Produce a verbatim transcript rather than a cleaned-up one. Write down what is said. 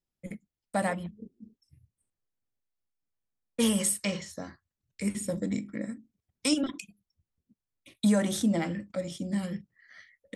Para mí es esa, esa película. Y, y original, original.